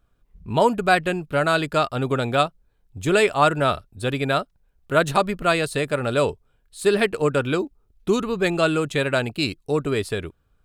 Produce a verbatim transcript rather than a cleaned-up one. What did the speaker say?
Mount baton ప్రణాళిక అనుగుణంగా July ఆరున జరిగిన ప్రజాభిప్రాయ సేకరణలో సిల్హెట్ ఓటర్లు తూర్పు బెంగాల్లో చేరడానికి ఓటు వేశారు.